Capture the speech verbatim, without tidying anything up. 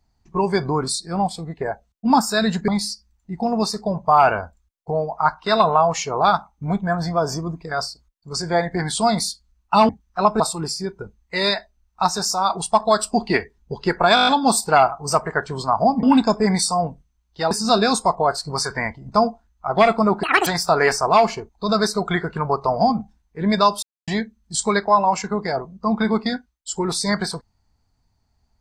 provedores, eu não sei o que, que é. Uma série de opções, e quando você compara com aquela launcher lá, muito menos invasiva do que essa. Se você vier em permissões, a um, ela solicita é acessar os pacotes. Por quê? Porque para ela mostrar os aplicativos na home, a única permissão que ela precisa ler os pacotes que você tem aqui. Então, agora quando eu já instalei essa launcher, toda vez que eu clico aqui no botão home, ele me dá a opção de escolher qual a launcher que eu quero. Então eu clico aqui, escolho sempre se eu